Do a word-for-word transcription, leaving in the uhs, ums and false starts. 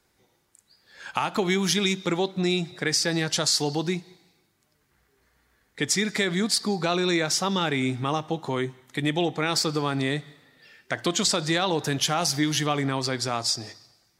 A ako využili prvotní kresťania čas slobody? Keď cirkev v Judsku, Galilei a Samárii mala pokoj, keď nebolo prenasledovanie, tak to, čo sa dialo, ten čas využívali naozaj vzácne.